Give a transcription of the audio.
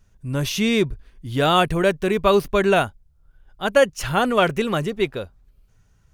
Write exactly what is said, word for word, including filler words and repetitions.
नशीब, या आठवड्यात तरी पाऊस पडला. आता छान वाढतील माझी पिकं.